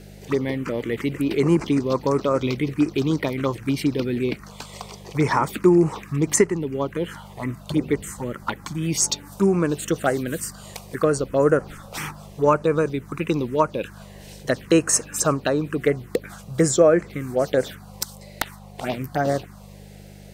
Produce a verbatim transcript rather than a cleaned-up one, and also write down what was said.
supplement, or let it be any pre-workout, or let it be any kind of B C A A, we have to mix it in the water and keep it for at least two minutes to five minutes, because the powder, whatever we put it in the water, that takes some time to get dissolved in water. My entire